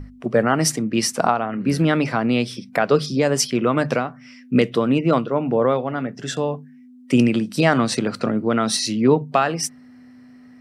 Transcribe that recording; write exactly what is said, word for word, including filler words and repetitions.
που περνάνε στην πίστα. Άρα, αν μπεις μια μηχανή έχει εκατό χιλιάδες χιλιόμετρα, με τον ίδιο τρόπο μπορώ εγώ να μετρήσω την ηλικία ενός ηλεκτρονικού ενός σι σι γιου πάλι